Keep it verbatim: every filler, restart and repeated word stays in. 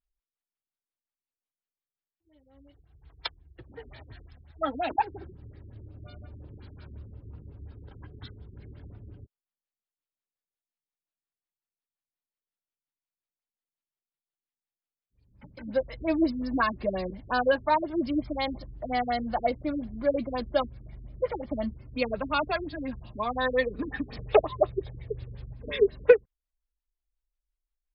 The, it was just not good. Uh, the fries were decent, and the ice cream was really good. So, six out of ten. Yeah, the hot dog was really hard.